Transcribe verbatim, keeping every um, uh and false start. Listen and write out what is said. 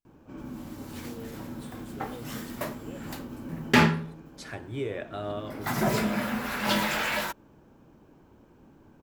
产业呃。